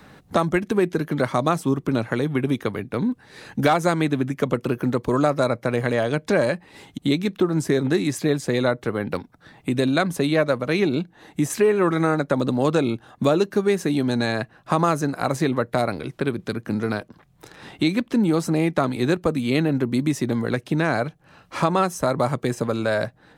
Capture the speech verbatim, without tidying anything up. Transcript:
தாம் பிடித்து வைத்திருக்கின்ற ஹமாஸ் உறுப்பினர்களை விடுவிக்க வேண்டும், காசா மீது விதிக்கப்பட்டிருக்கின்ற பொருளாதார தடைகளை அகற்ற எகிப்துடன் சேர்ந்து இஸ்ரேல் செயலாற்ற வேண்டும். இதெல்லாம் செய்யாத வரையில் இஸ்ரேலுடனான தமது மோதல் வலுக்கவே செய்யும் என ஹமாஸின் அரசியல் வட்டாரங்கள் தெரிவித்திருக்கின்றன. எகிப்தின் யோசனையை தாம் எதிர்ப்பது ஏன் என்று பிபிசியிடம் விளக்கினார் ஹமாஸ் சார்பாக பேசவல்ல